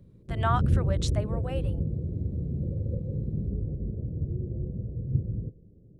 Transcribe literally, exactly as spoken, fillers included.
the knock for which they were waiting.